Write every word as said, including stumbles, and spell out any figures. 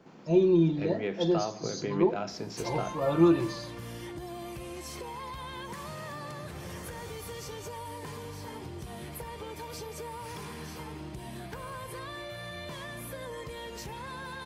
and we have staff who have been with us since the start.